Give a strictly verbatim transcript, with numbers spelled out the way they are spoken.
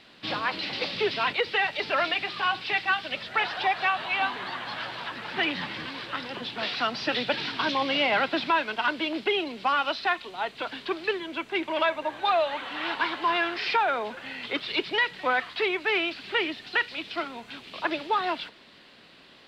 I, excuse me, is there, is there a Mega South checkout, an express checkout here? Please, I know this might sound silly, but I'm on the air at this moment. I'm being beamed via the satellite to, to millions of people all over the world. I have my own show. It's, it's network T V. Please, let me through. I mean, why else...